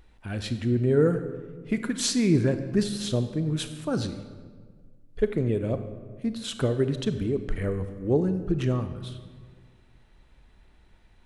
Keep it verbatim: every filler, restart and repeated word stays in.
As he drew nearer, he could see that this something was fuzzy. Picking it up, he discovered it to be a pair of woolen pajamas.